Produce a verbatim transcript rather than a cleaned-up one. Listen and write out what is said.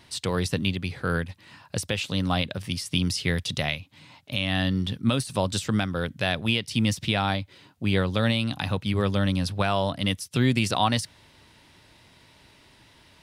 stories that need to be heard, especially in light of these themes here today. And most of all, just remember that we at Team S P I, we are learning. I hope you are learning as well. And it's through these honest